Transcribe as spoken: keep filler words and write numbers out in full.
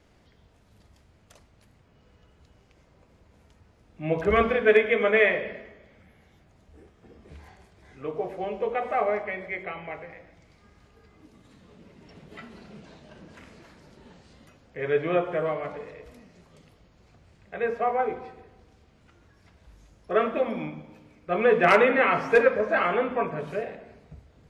મુખ્યમંત્રી તરીકે મને લોકો ફોન તો કરતા હોય કંઈ કે કામ માટે, એ રજૂઆત કરવા માટે, અને સ્વાભાવિક છે. પરંતુ તમને જાણીને આશ્ચર્ય થશે, આનંદ પણ થશે